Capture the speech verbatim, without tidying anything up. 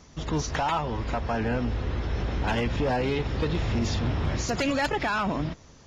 Com os carros atrapalhando, aí, aí fica difícil. Só tem lugar para carro.